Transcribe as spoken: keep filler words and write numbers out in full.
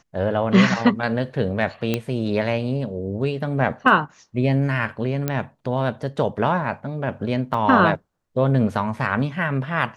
เออเราวันนี้เรามานึกถึงแบบปีสี่อะไรอย่างนี้โอ้ยต้องแบบค่ะเรียนหนักเรียนแบบตัวแบบจะจบแล้วอ่ะต้องแบบเรียนต่อค่ะแบบตัวหนึ่งสองสามนี่ห้ามพลาด